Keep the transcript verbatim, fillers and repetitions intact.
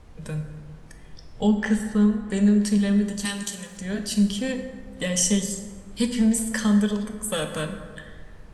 O kısım benim tüylerimi diken diken ediyor. Çünkü ya şey hepimiz kandırıldık zaten.